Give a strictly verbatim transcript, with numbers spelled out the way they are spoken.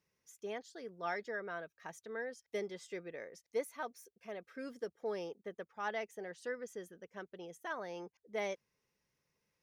substantially larger amount of customers than distributors. This helps kind of prove the point that the products and or services that the company is selling, that